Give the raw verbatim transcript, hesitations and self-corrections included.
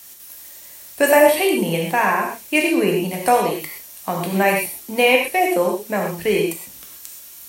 Byddai'r rheini yn dda i rywun unadolig, ond wnaeth neb feddwl mewn pryd.